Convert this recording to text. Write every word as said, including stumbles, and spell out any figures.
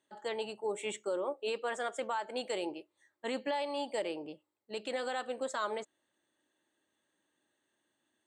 बात करने की कोशिश करो, ये पर्सन आपसे बात नहीं करेंगे, रिप्लाई नहीं करेंगे। लेकिन अगर आप इनको सामने